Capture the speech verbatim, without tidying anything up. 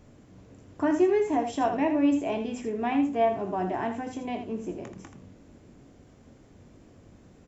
consumers have short memories and this reminds them about the unfortunate incident